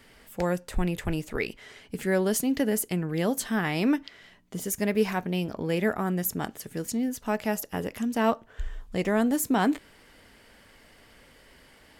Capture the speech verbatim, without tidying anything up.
fourth, twenty twenty-three. If you're listening to this in real time, this is going to be happening later on this month. So if you're listening to this podcast as it comes out later on this month,